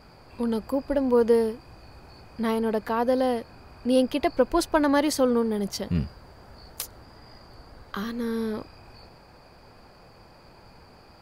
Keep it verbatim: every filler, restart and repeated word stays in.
உன்னை கூப்பிடும்போது நான் என்னோட காதலை நீ என்கிட்ட ப்ரப்போஸ் பண்ண மாதிரி சொல்லணும்னு நினச்சேன். ஆனால்